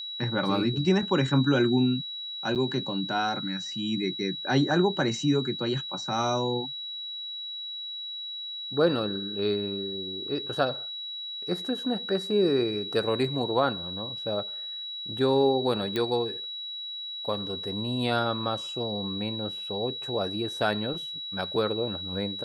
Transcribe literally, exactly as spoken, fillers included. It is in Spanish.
Es verdad. ¿Y tú Sí. tienes, por ejemplo, algún, algo que contarme así, de que hay algo parecido que tú hayas pasado? Bueno, el, eh, eh, o sea, esto es una especie de terrorismo urbano, ¿no? O sea, yo, bueno, yo go- cuando tenía más o menos ocho a diez años, me acuerdo, en los noventa